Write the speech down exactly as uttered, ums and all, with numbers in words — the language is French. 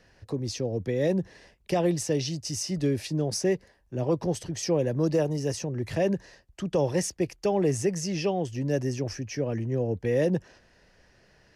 La Commission européenne, car il s'agit ici de financer la reconstruction et la modernisation de l'Ukraine, tout en respectant les exigences d'une adhésion future à l'Union européenne.